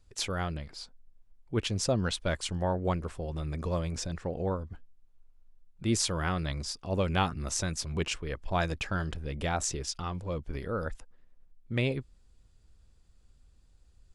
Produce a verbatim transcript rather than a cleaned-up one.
its surroundings, which in some respects are more wonderful than the glowing central orb. These surroundings, although not in the sense in which we apply the term to the gaseous envelope of the Earth, may